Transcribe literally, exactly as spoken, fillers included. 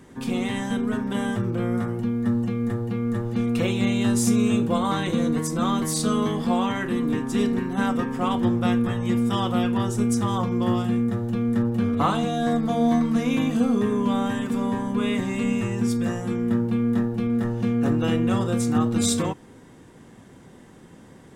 Can't remember K A S E Y, and it's not so hard, and you didn't have a problem back when you thought I was a tomboy. I am only who I've always been, and I know that's not the story.